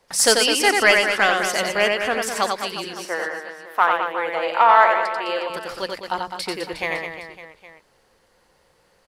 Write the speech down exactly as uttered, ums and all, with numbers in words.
So these are breadcrumbs, and breadcrumbs help the user find where they are and to be able to click up to the parent.